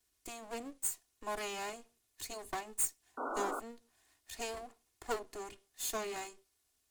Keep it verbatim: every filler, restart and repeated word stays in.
diwynt, moreau, rhywfaint, ddwfn, rhyw, powdwr, sioeau.